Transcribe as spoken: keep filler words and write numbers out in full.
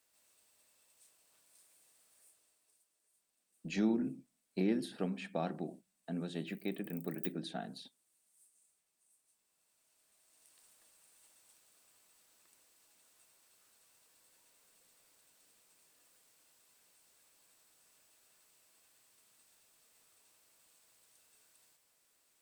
Joule hails from Sparbu and was educated in political science.